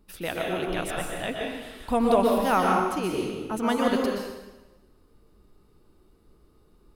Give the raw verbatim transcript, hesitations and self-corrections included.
flera olika aspekter, kom då fram till, alltså man gjorde typ